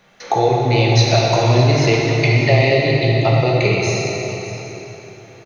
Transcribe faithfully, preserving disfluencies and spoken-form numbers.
Code names are commonly set entirely in uppercase.